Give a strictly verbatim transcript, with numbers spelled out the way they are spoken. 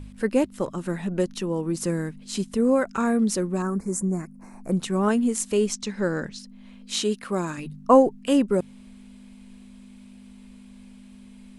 Forgetful of her habitual reserve, she threw her arms around his neck, and drawing his face to hers, she cried, "Oh, Abram!"